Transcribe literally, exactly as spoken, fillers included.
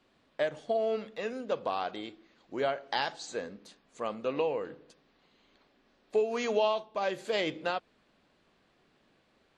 at home in the body, we are absent from the Lord. For we walk by faith, not